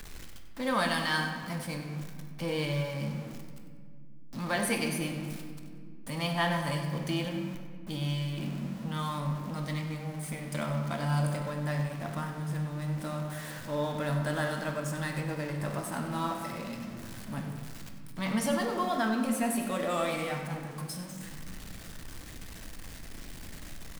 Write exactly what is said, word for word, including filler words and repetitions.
Pero bueno, nada, en fin. Eh, me parece que si tenés ganas de discutir y no, no tenés ningún filtro para darte cuenta que capaz no es el momento, o preguntarle a la otra persona qué es lo que le está pasando, eh, bueno. Me, me sorprende un poco también que sea psicólogo y diga tantas cosas.